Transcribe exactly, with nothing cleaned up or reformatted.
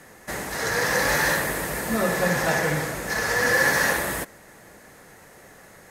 Another ten seconds.